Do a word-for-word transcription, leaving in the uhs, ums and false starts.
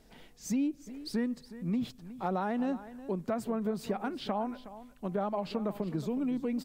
Sie sind nicht alleine und das wollen wir uns hier anschauen und wir haben auch schon davon gesungen übrigens.